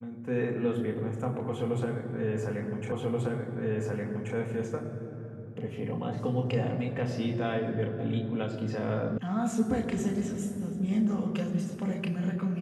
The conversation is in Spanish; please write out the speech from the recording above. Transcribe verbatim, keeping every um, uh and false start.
Realmente los viernes tampoco suelo sal- eh, salir mucho, suelo sal- eh, salir mucho de fiesta. Prefiero más como quedarme en casita y ver películas, quizá. Ah, súper, ¿qué series estás viendo o qué has visto por ahí que me recomiendas?